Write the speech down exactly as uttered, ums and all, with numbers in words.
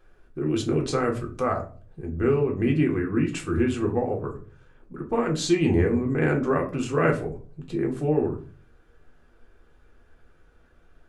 There was no time for thought, and Bill immediately reached for his revolver. But upon seeing him, the man dropped his rifle and came forward.